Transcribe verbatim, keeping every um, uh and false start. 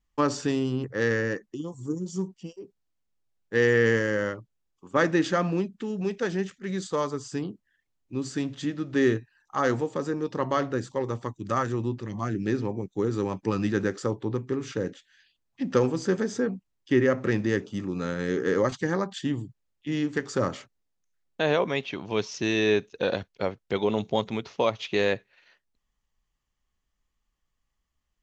Assim, é, eu vejo que é, vai deixar muito, muita gente preguiçosa, assim, no sentido de, ah, eu vou fazer meu trabalho da escola, da faculdade ou do trabalho mesmo, alguma coisa, uma planilha de Excel toda pelo chat. Então você vai ser, querer aprender aquilo, né? Eu, eu acho que é relativo. E o que é que você acha? É, realmente, você é, é, pegou num ponto muito forte, que é